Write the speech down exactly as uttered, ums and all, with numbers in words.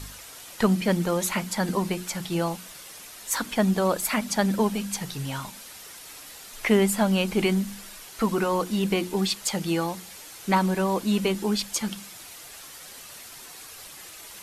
동편도 사천오백 척이요 서편도 사천오백 척이며 그 성의 들은 북으로 이백오십 척이요 남으로 이백오십 척